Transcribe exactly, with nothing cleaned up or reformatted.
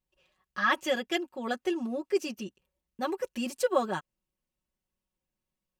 ആ ചെറുക്കൻ കുളത്തിൽ മൂക്ക് ചീറ്റി. നമുക്ക് തിരിച്ചു പോകാം.